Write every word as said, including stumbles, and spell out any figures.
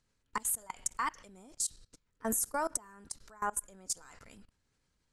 I select Add Image and scroll down to Browse Image Library.